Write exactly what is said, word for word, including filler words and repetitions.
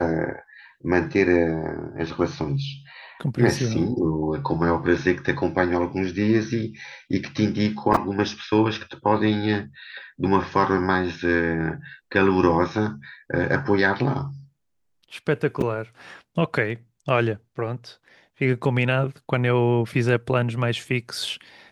manter uh, as relações. Mas sim, Compreensível. eu, é com o maior prazer que te acompanho alguns dias e, e que te indico algumas pessoas que te podem, eh, de uma forma mais eh, calorosa, eh, apoiar lá. Espetacular. Ok, olha, pronto. Fica combinado. Quando eu fizer planos mais fixos,